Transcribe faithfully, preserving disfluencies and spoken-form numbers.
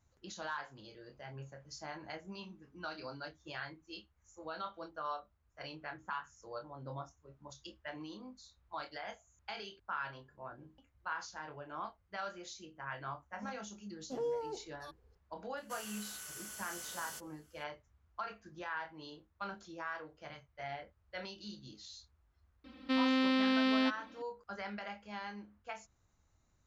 és a lázmérő természetesen, ez mind nagyon nagy hiányzik, szóval naponta szerintem százszor mondom azt, hogy most éppen nincs, majd lesz. Elég pánik van. Vásárolnak, de azért sétálnak. Tehát nagyon sok idős ember is jön. A boltba is, az utcán is látom őket, alig tud járni, van, aki járókerettel, de még így is. Azt, hogy nem nagyon látok, az embereken kezd